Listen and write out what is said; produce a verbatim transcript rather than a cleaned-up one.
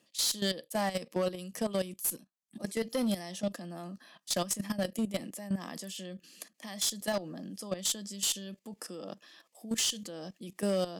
是在柏林克洛伊兹。我觉得对你来说可能熟悉它的地点在哪儿，就是它是在我们作为设计师不可忽视的一个